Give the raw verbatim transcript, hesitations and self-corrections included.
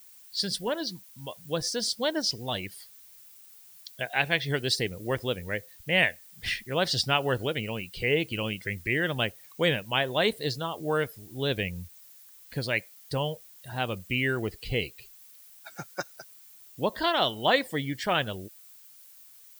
since when is was this when is life? I've actually heard this statement: worth living, right? Man, your life's just not worth living. You don't eat cake, you don't eat drink beer, and I'm like, wait a minute, my life is not worth living because I don't have a beer with cake. What kind of life are you trying to?